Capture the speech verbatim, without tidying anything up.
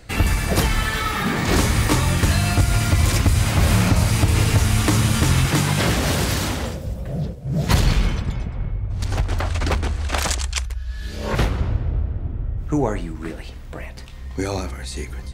Who are you really, Brandt? We all have our secrets.